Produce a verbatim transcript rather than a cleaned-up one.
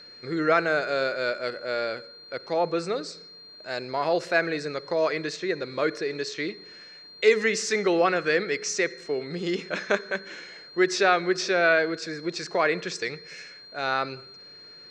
who run a, a, a, a car business, and my whole family is in the car industry and the motor industry. Every single one of them, except for me, which um, which uh, which is which is quite interesting. Um,